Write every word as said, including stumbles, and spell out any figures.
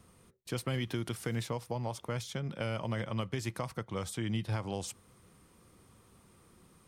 Just maybe to, to finish off, one last question. Uh, on a on a busy Kafka cluster, you need to have a lot of